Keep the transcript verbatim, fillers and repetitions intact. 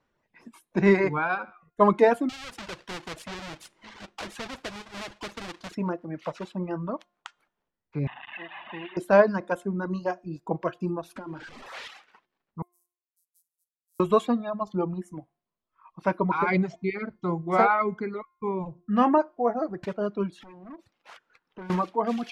Este, wow. Como que hacen unas interpretaciones. ¿Sabes también una cosa loquísima que me pasó soñando? Que este, estaba en la casa de una amiga y compartimos cama. Los dos soñamos lo mismo. O sea, como que... Ay, no es cierto. Wow, o sea, qué loco. No me acuerdo de qué trató el sueño, pero me acuerdo mucho